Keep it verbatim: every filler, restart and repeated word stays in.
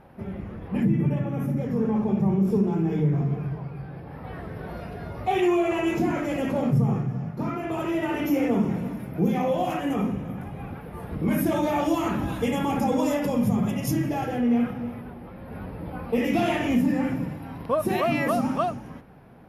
The people that want to forget where they come from soon and you know. Anywhere that they can't get they come from. Come remember the end of the day now. We are one, you know. I say we are one. It no matter where you come from. In the Trinidad and in the Guyanese, you know. Say yes,